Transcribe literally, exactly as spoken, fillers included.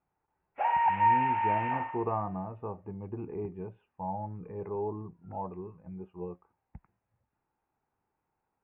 Many Jaina Puranas of the Middle Ages found a role model in this work.